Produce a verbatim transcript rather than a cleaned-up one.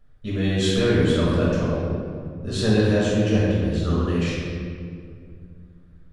You may spare yourself that trouble. The Senate has rejected his nomination.